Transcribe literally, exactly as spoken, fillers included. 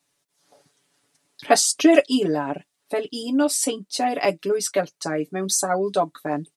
Rhestrir Ilar fel un o seintiau'r Eglwys Geltaidd mewn sawl dogfen.